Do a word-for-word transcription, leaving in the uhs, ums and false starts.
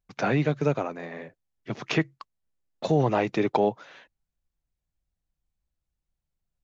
大学だからね、やっぱ結構泣いてる子